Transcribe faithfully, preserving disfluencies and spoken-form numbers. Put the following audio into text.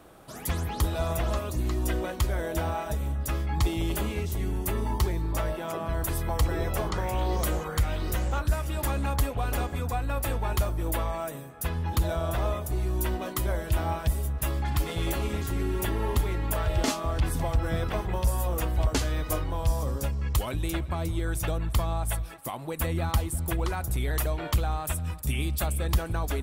Love you and girl, I need you in my arms forevermore. I love you, I love you, I love you, I love you, I love you, I love you and girl, I need you in my arms forevermore, forevermore. One leap of years done fast. From with the high school I tear down class. Teachers say none of we